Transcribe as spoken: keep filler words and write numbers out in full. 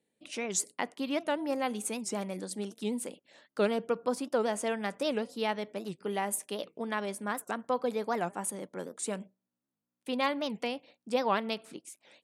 Pictures adquirió también la licencia en el dos mil quince, con el propósito de hacer una trilogía de películas que, una vez más, tampoco llegó a la fase de producción. Finalmente, llegó a Netflix,